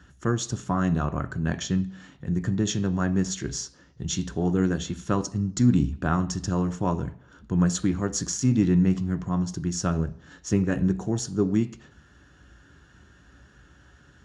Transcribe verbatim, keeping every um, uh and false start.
first to find out our connection and the condition of my mistress, and she told her that she felt in duty bound to tell her father. But my sweetheart succeeded in making her promise to be silent, saying that in the course of the week